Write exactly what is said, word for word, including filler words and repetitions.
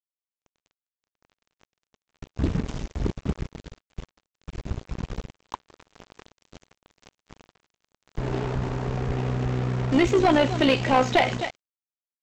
This is one of Philippe Carl's tricks.